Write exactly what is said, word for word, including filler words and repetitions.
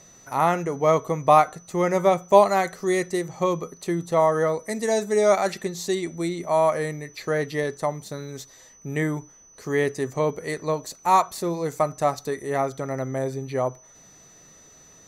And welcome back to another Fortnite Creative Hub tutorial. In today's video, as you can see, we are in Trey J Thompson's new Creative Hub. It looks absolutely fantastic. He has done an amazing job.